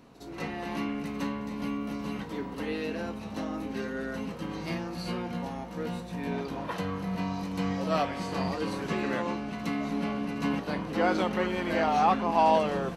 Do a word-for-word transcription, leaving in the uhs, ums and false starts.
Get rid of hunger and some offers too. Hold up. Oh, this is here. You guys aren't bringing any uh, alcohol or